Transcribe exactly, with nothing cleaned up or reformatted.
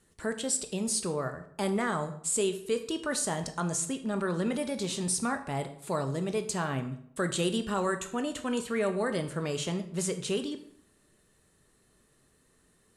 Purchased in-store. And now, save fifty percent on the Sleep Number Limited Edition Smart Bed for a limited time. For J D Power twenty twenty-three award information, visit J D